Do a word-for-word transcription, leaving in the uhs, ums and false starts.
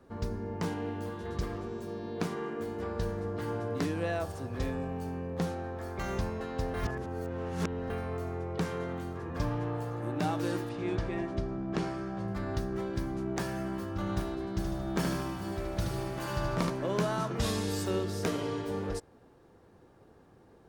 Your afternoon, and I've been puking. Oh, I move so slow.